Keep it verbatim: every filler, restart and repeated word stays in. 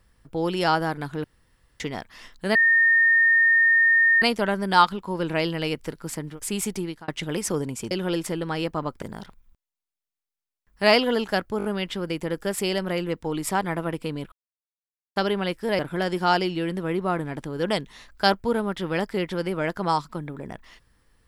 போலி ஆதார் நகல் இதனைத் தொடர்ந்து நாகர்கோவில் ரயில் நிலையத்திற்கு சென்று சிசிடிவி காட்சிகளை சோதனை செய்து ரயில்களில் செல்லும் ஐயப்ப பக்தனர் ரயில்களில் கற்பூரம் ஏற்றுவதை தடுக்க சேலம் ரயில்வே போலீசார் நடவடிக்கை மேற்கொண்டார். சபரிமலைக்கு ரயில்கள் அதிகாலையில் எழுந்து வழிபாடு நடத்துவதுடன் கற்பூரம் மற்றும் விளக்கு ஏற்றுவதை வழக்கமாக கொண்டுள்ளனர்.